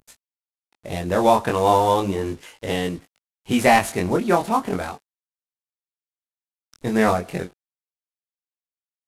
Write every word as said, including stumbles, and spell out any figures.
And they're walking along, and, and he's asking, what are y'all talking about? And they're like,